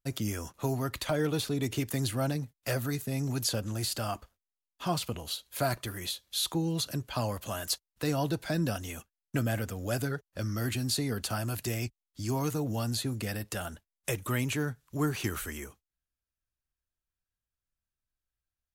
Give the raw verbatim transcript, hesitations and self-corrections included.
like you, who work tirelessly to keep things running, everything would suddenly stop. Hospitals, factories, schools, and power plants, they all depend on you. No matter the weather, emergency, or time of day, you're the ones who get it done. At Grainger, we're here for you.